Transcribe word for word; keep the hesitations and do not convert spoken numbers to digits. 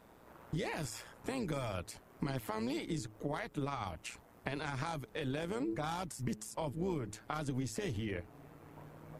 Yes, thank God. My family is quite large, and I have eleven guards bits of wood, as we say here.